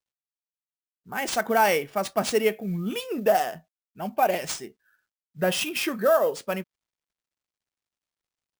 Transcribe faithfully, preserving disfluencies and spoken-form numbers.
Mas Sakurai faz parceria com Linda, não parece, da Shinshu Girls para